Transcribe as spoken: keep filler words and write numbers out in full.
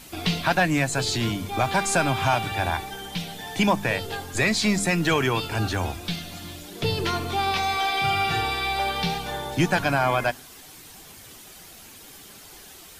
肌に優しい若草のハーブからティモテ全身洗浄料誕生。豊かな泡立ち